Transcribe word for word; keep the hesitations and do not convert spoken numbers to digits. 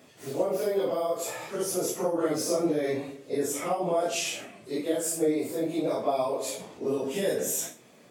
One thing about Christmas Program Sunday is how much it gets me thinking about little kids.